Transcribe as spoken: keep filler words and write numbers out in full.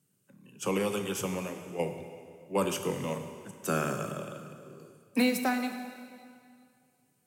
Se oli jotenkin semmoinen, wow, what is going on? Että... Niin sitä ei niin...